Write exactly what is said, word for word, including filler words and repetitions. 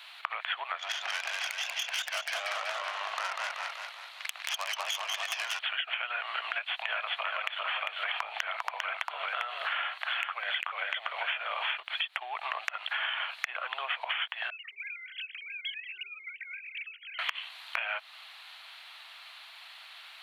Gratulation, das ist, es gab ja zwei große militärische Zwischenfälle im, im letzten Jahr, das war ja dieser Versenkung der Korvette, Korvette, Korvette mit ungefähr vierzig Toten und dann den Angriff auf die äh,